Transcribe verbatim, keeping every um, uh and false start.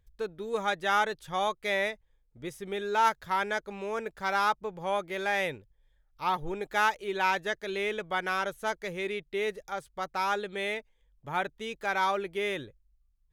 दू हजार छओकेँ बिस्मिल्लाह खानक मोन खराप भऽ गेलनि आ हुनका इलाजक लेल बनारसक हेरिटेज अस्पतालमे भर्ती कराओल गेल।